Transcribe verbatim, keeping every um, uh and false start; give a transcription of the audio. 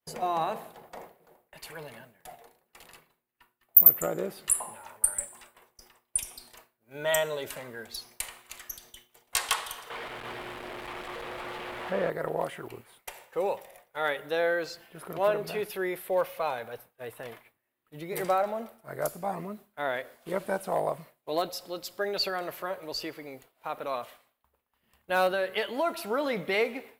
off. It's really under. Want to try this? No, I'm all right. Manly fingers. Hey, I got a washer loose. Cool. All right, there's one, two, three, four, five, I, th I think. Did you get your bottom one? I got the bottom one. All right. Yep, that's all of them. Well, let's let's bring this around the front and we'll see if we can pop it off. Now, the it looks really big,